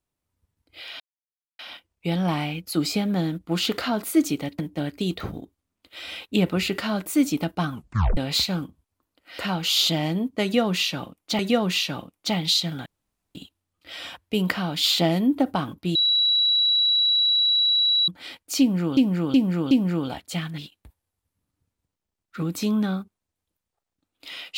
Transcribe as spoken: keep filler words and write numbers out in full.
原来祖先们不是靠自己的得地土，也不是靠自己的膀得胜，靠神的右手在右手战胜了，并靠神的膀臂进入进入进入进入了迦南地。如今呢，